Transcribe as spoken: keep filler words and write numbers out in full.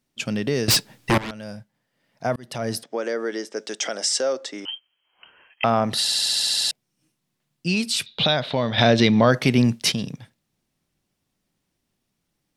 which one it is. They want to advertise whatever it is that they're trying to sell to you. Um, each platform has a marketing team.